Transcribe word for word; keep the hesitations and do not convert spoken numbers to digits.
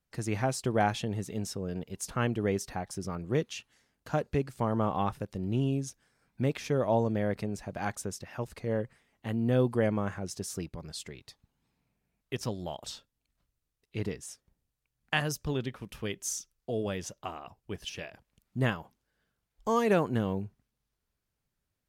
because he has to ration his insulin, it's time to raise taxes on rich, cut big pharma off at the knees, make sure all Americans have access to health care, and no grandma has to sleep on the street. It's a lot. It is. As political tweets always are with Cher. Now, I don't know